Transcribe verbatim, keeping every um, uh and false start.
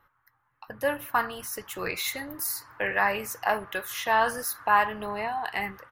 Other funny situations arise out of Shaz's paranoia and